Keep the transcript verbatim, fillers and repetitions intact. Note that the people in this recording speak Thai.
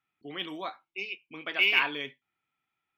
กูไม่รู้อ่ะมึงไปจัดการเลย